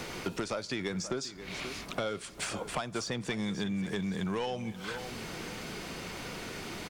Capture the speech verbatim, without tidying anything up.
precisely against this. Uh, f find the same thing in, in, in Rome.